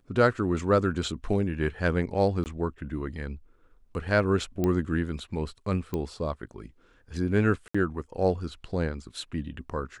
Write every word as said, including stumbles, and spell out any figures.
The doctor was rather disappointed at having all his work to do again, but Hatteras bore the grievance most unphilosophically, as it interfered with all his plans of speedy departure.